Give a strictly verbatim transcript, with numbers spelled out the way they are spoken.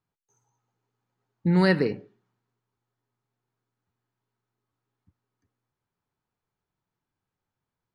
nueve.